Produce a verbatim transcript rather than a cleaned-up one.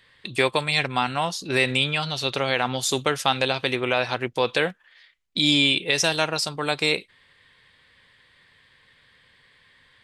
Yo con mis hermanos, de niños, nosotros éramos súper fan de las películas de Harry Potter y esa es la razón por la que